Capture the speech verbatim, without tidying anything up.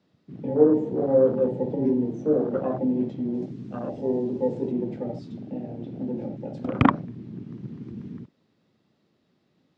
In order for the foreclosure to move forward, I will need to uh, hold both the deed of trust and the note. That's correct.